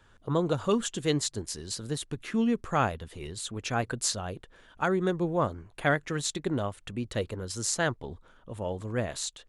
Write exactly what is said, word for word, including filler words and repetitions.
Among a host of instances of this peculiar pride of his which I could cite, I remember one, characteristic enough to be taken as the sample of all the rest.